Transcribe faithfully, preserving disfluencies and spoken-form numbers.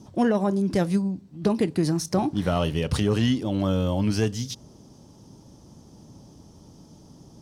On leur en interview dans quelques instants. Il va arriver. A priori, on, euh, on nous a dit